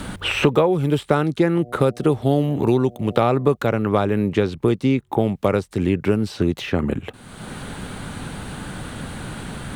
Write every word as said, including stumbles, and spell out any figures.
سُہ گوٚو ہندوستان کٮ۪ن خٲطرٕ ہوم رولُک مُطالبہٕ کرن والٮ۪ن جذبٲتی قوم پرست لیڈرن سۭتۍ شٲمِل۔